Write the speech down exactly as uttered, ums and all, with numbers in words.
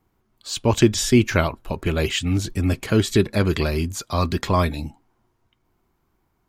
Spotted sea trout populations in the coasted Everglades are declining.